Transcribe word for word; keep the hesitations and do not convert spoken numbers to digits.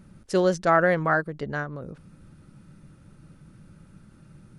Zillah's daughter and Margaret did not move.